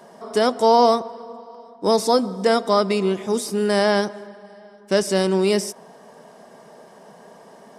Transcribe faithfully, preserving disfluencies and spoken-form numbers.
واتقى وصدق بالحسنى فسنيسره